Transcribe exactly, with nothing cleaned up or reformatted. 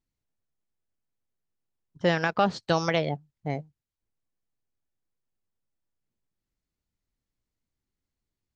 Es una costumbre ya. Sí.